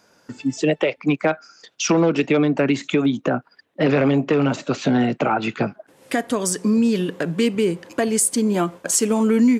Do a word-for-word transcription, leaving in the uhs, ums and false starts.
definizione tecnica, sono oggettivamente a rischio vita. È veramente una situazione tragica. quatorze mille bébés palestiniens, selon l'ONU,